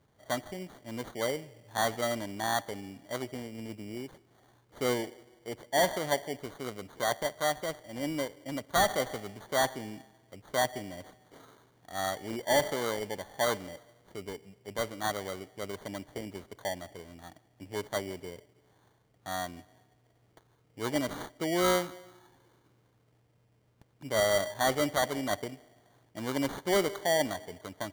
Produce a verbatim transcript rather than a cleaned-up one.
functions in this way, hazone and map and everything that you need to use. So it's also helpful to sort of abstract that process, and in the in the process of abstracting abstracting this, uh, we also are able to harden it so that it doesn't matter whether, whether someone changes the call method or not. And here's how you do it. Um, we're going to store the hazone property method, and we're going to store the call method from function.